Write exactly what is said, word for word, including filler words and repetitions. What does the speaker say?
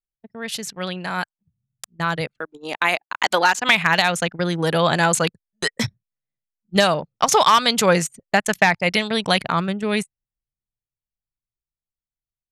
Licorice is really not not it for me. I, I the last time I had it, I was like really little, and I was like, no. Also, Almond Joys. That's a fact. I didn't really like Almond Joys.